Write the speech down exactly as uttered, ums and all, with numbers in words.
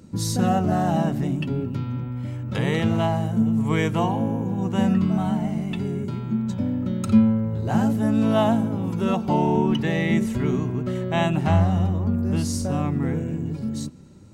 So loving, they love with all their might. Love and love the whole day through, and how the summer's